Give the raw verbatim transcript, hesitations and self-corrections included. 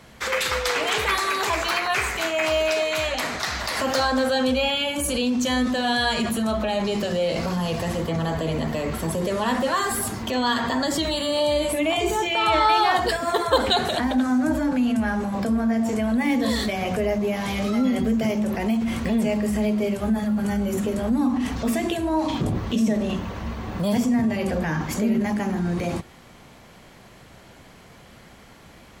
佐藤のぞみです。りんちゃんとはいつもプライベートでご飯行かせてもらったり仲良くさせてもらってます。今日は楽しみです。嬉しい、ありがとうあののぞみんはもう友達で同い年でグラビアやりながら舞台とかね、うん、活躍されている女の子なんですけども、お酒も一緒にたしなんだりとかしてる仲なので、ね、